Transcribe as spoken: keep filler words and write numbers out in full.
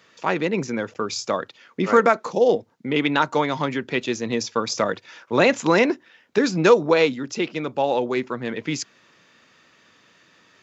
five innings in their first start. We've right. heard about Cole maybe not going one hundred pitches in his first start. Lance Lynn, there's no way you're taking the ball away from him if he's